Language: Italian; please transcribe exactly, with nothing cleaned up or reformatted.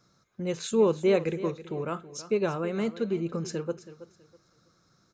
Nel suo "De agricultura" spiegava i metodi di conservazione.